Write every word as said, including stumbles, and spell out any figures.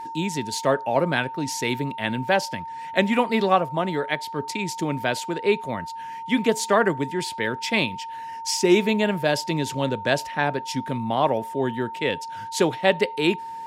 easy to start automatically saving and investing. And you don't need a lot of money or expertise to invest with Acorns. You can get started with your spare change. Saving and investing is one of the best habits you can model for your kids. So head to Acorns.